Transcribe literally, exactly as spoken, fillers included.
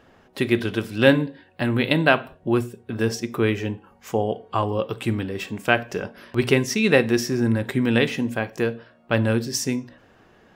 to get rid of ln, and we end up with this equation for our accumulation factor. We can see that this is an accumulation factor by noticing